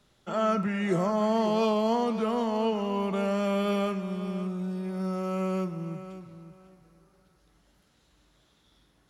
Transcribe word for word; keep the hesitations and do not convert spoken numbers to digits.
ابیها دارم